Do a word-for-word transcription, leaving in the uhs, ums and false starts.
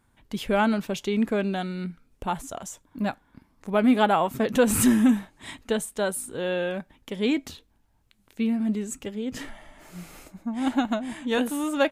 dich hören und verstehen können, dann passt das. Ja. Wobei mir gerade auffällt, dass, dass das äh, Gerät, wie nennt man dieses Gerät? Jetzt das, ist es weg.